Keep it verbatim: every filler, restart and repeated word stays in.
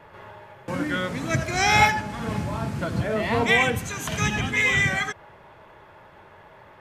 We look good. It's just good to be here.